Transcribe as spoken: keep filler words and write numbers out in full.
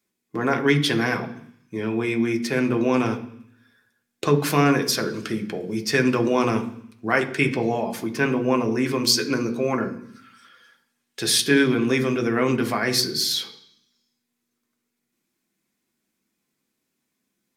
We're not reaching out. You know, we, we tend to want to poke fun at certain people. We tend to want to write people off. We tend to want to leave them sitting in the corner to stew and leave them to their own devices.